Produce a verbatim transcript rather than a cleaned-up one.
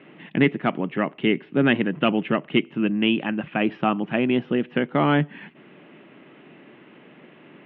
and hits a couple of drop kicks. Then they hit a double drop kick to the knee and the face simultaneously of Turkai.